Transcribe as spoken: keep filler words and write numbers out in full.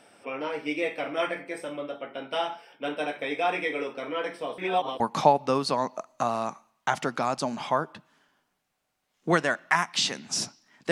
ಹೀಗೆ ಕರ್ನಾಟಕಕ್ಕೆ ಸಂಬಂಧಪಟ್ಟಂತ ನಂತರ ಕೈಗಾರಿಕೆಗಳು Karnataka were called those uh, after God's own heart were their actions.